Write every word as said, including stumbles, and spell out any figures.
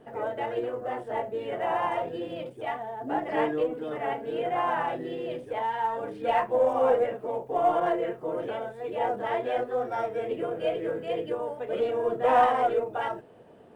Подаюга забираєшся, потрапінку пробираєшся, уж я поверху, поверху, я залезу на верью, верью, верью, приударю по